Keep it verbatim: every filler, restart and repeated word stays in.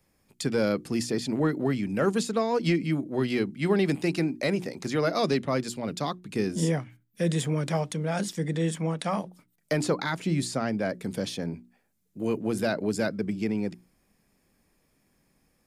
to the police station, were were you nervous at all? You you were you you weren't even thinking anything because you're like, oh, they probably just want to talk because yeah, they just want to talk to me. I just figured they just want to talk. And so after you signed that confession, what was that was that the beginning of? The